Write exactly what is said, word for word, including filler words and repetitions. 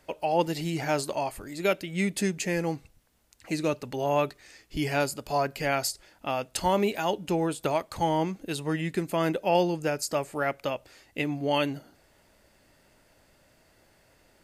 all that he has to offer. He's got the YouTube channel. He's got the blog. He has the podcast. Uh, Tommy Outdoors dot com is where you can find all of that stuff wrapped up in one